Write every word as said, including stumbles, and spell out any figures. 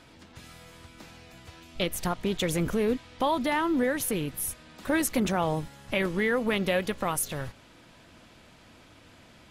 Its top features include fold-down rear seats, cruise control, a rear window defroster,